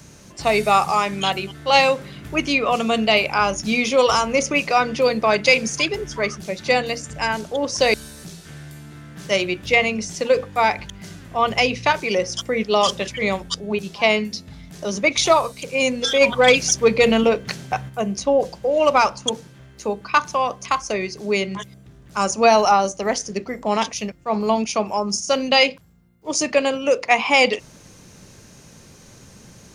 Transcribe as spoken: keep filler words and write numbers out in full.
October. I'm Maddie Flail with you on a Monday as usual, and this week I'm joined by James Stevens, Racing Post journalist, and also David Jennings to look back on a fabulous Prix de l'Arc de Triomphe weekend. There was a big shock in the big race. We're going to look and talk all about Tor- Torquato Tasso's win, as well as the rest of the Group one action from Longchamp on Sunday. Also going to look ahead